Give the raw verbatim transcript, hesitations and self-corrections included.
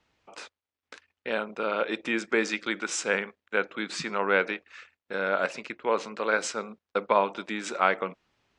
and uh, it is basically the same that we've seen already. Uh, I think it was on the lesson about these icon